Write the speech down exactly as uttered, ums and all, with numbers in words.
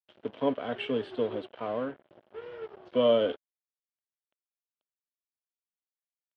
the pump actually still has power, but